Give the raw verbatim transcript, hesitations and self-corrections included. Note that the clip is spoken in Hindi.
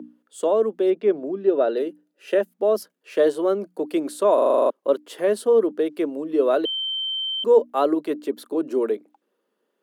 सौ रुपये के मूल्य वाले शेफ़बॉस शेज़वान कुकिंग सॉस और छः सौ रुपये के मूल्य वाले बिंगो आलू के चिप्स को जोड़ें।